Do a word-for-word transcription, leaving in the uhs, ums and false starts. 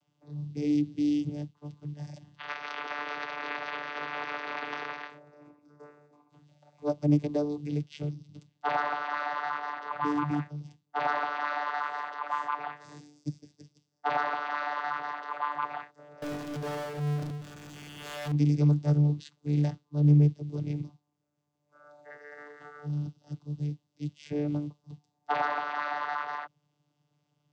Baby a crocodile. Wapani ka daw eleksyon. Baby ko. Hindi ka magtarong sa eskwela, manimay tabunin mo. Ako kay teacher man ko.